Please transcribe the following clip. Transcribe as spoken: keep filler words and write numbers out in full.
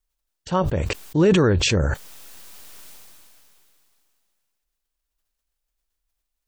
Literature.